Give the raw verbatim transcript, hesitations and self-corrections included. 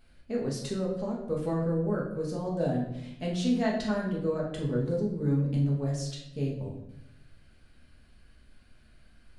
It was two o'clock before her work was all done, and she had time to go up to her little room in the west gable.